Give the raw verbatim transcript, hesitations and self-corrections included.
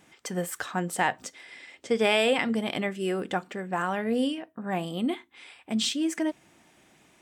to this concept. Today, I'm going to interview Doctor Valerie Rain, and she's going to